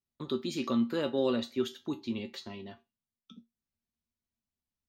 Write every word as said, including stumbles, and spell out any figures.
antud isik on tõepoolest just Putini eksnaine.